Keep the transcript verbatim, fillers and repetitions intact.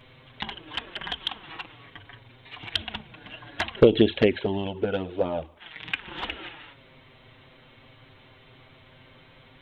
So it just takes a little bit of uh,